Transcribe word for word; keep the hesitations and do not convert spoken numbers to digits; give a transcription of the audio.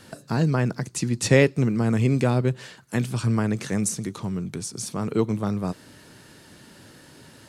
all meinen Aktivitäten, mit meiner Hingabe einfach an meine Grenzen gekommen bist. Es war irgendwann war